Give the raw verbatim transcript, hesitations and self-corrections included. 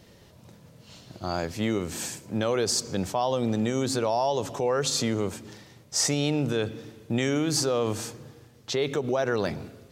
Uh, if you have noticed, been following the news at all, of course, you have seen the news of Jacob Wetterling,